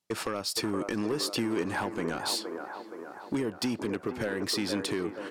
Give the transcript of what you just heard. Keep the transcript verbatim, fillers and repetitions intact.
for us to enlist you in helping us. We are deep into preparing Season two,